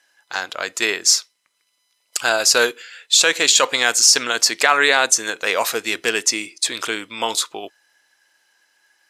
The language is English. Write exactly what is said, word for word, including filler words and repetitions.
and ideas. Uh, so showcase shopping ads are similar to gallery ads in that they offer the ability to include multiple